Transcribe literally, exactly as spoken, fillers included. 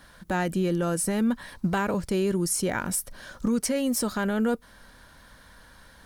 بعدی لازم بر عهده روسیه است. روته این سخنان را